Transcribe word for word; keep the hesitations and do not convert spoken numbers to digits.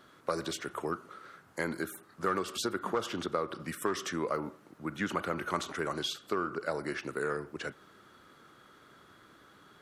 by the district court. And if there are no specific questions about the first two, I w- would use my time to concentrate on his third allegation of error, which had